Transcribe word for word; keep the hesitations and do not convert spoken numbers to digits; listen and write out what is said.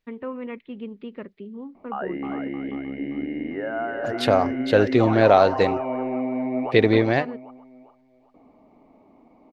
घंटों मिनट की गिनती करती हूँ पर बोलती नहीं। अच्छा, चलती हूँ मैं रात दिन, फिर भी मैं। चल